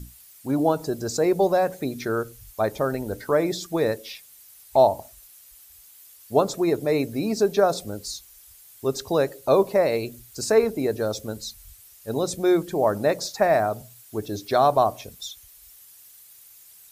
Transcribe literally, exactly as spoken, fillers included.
We want to disable that feature by turning the tray switch off. Once we have made these adjustments, let's click OK to save the adjustments, and let's move to our next tab, which is Job Options.